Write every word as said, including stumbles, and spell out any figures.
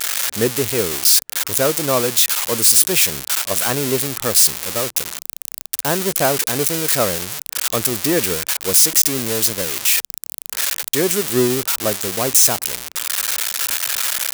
mid the hills, without the knowledge or the suspicion of any living person about them, and without anything occurring until Deirdre was sixteen years of age. Deirdre grew like the white sapling.